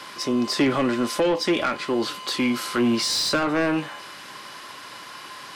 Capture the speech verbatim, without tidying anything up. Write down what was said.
It's in two hundred forty, actuals two thirty-seven.